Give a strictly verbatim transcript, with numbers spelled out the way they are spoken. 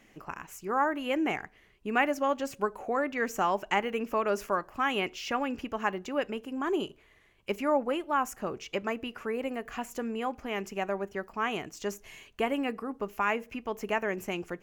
class. You're already in there. You might as well just record yourself editing photos for a client, showing people how to do it, making money. If you're a weight loss coach, it might be creating a custom meal plan together with your clients, just getting a group of five people together and saying, for